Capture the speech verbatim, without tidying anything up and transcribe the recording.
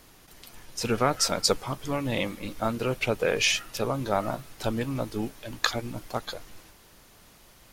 Srivatsa is a popular name in Andhra Pradesh, Telangana, Tamil Nadu and Karnataka.